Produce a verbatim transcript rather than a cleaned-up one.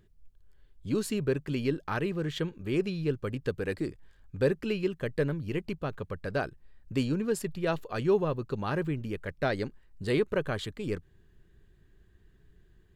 UC பெர்க்லியில் அரை வருஷம் வேதியியல் படித்த பிறகு பெர்க்லியில் கட்டணம் இரட்டிப்பாக்கப்பட்டதால் தி யுனிவர்சிட்டி ஆஃப் அயோவாவுக்கு மாற வேண்டிய கட்டாயம் ஜெயப்பிரகாஷுக்கு ஏற்பட்டது.